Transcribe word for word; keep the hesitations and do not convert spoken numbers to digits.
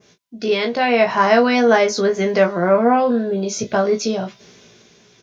The entire highway lies within the rural municipality of